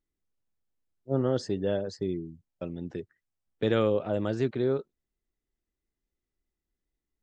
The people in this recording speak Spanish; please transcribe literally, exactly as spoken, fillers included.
No, no, sí, ya, sí, totalmente. Pero además yo creo,